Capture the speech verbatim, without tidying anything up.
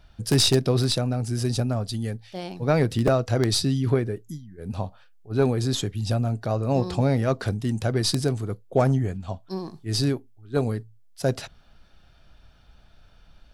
这些都是相当资深相当有经验。对，我刚刚有提到台北市议会的议员我认为是水平相当高的，那我同样也要肯定台北市政府的官员、嗯、也是我认为在台